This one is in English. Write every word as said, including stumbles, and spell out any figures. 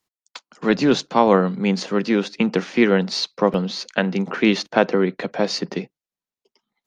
Reduced power means reduced interference problems and increased battery capacity.